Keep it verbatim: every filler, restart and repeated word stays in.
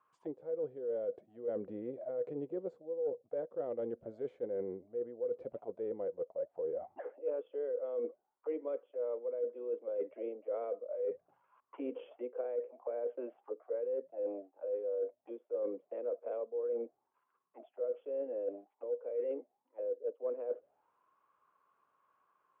title here at U M D. Uh, can you give us a little background on your position and maybe what a typical day might look like for you? Yeah, sure. Um, pretty much uh, what I do is my dream job. I teach sea kayaking classes for credit, and I uh, do some stand-up paddleboarding instruction and snow kiting. Uh, that's one half